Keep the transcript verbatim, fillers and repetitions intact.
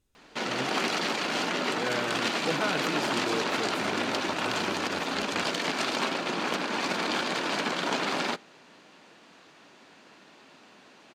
Och här finns det då folk som vill ha det här.